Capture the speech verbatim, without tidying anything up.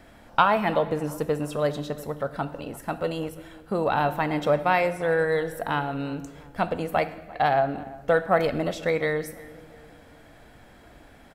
I handle business-to-business relationships with our companies, companies who uh, financial advisors, um, companies like um, third-party administrators.